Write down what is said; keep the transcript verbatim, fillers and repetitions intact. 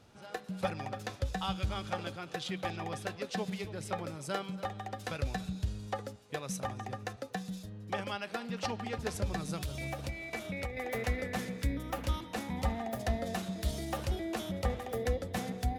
فرمون ئاغاکان خانەکان تەشریف بێنەوە سەر یەک چۆپی یەک دەستە بۆ نەزەم فرمون یاڵا سامانزیە مێهمانەکان یەک چۆپی یەک دەستە بۆ نەزەم فرمون